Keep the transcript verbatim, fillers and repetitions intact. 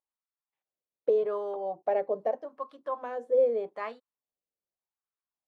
Pero para contarte un poquito más de detalle